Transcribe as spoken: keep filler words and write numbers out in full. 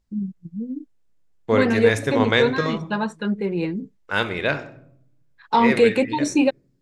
Ujú. Porque Bueno, en yo creo este que mi zona está momento... bastante bien. Ah, mira. Eh, Aunque, muy ¿qué tal si bien.